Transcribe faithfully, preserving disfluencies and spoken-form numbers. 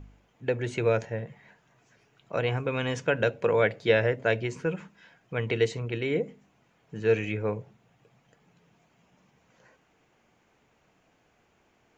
W C बात है। और यहाँ पे मैंने इसका डक प्रोवाइड किया है ताकि सिर्फ वेंटिलेशन के लिए ज़रूरी हो।